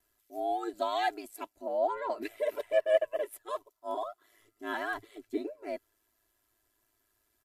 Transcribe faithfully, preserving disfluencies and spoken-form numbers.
Ôi giời, bị sập hố rồi. Bị sập hố. Trời ơi, chính vì